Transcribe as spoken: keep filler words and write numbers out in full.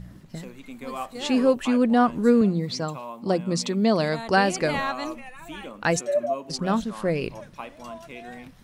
So he can go out. She hoped you would not ruin yourself, like Mister Miller of Glasgow. I was not afraid.